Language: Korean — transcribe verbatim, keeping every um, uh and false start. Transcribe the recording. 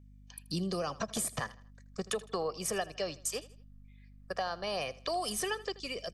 인도랑 파키스탄 그쪽도 이슬람이 껴있지. 그 다음에 또 이슬람들끼리